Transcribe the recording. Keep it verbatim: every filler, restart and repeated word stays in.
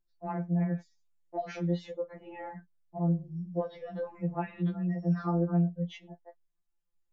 partners, motion distributor here, on what you're doing, why you're doing it, and how you're going to achieve it.